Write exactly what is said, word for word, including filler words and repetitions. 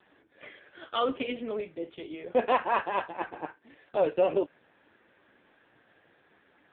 I'll occasionally bitch at you. Oh, so